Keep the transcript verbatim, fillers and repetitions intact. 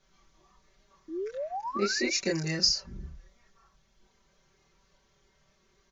лисичкин лес